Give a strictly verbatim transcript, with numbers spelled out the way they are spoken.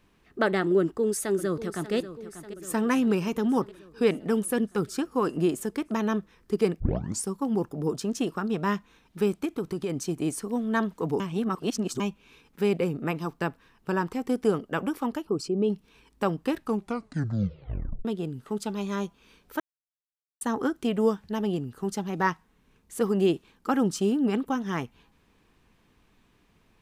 bảo đảm nguồn cung xăng dầu theo cam kết. Sáng nay mười hai tháng một, huyện Đông Sơn tổ chức hội nghị sơ kết ba năm thực hiện số không một của Bộ Chính trị khóa mười ba về tiếp tục thực hiện chỉ thị số không năm của Bộ về đẩy mạnh học tập và làm theo tư tưởng đạo đức phong cách Hồ Chí Minh, tổng kết công tác thi đua năm hai nghìn không trăm hai mươi hai, phát giao ước thi đua năm hai nghìn không trăm hai mươi ba. Sự hội nghị có đồng chí Nguyễn Quang Hải,